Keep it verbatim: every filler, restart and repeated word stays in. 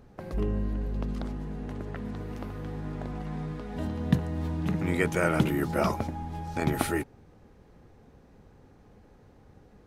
When you get that under your belt, then you're free.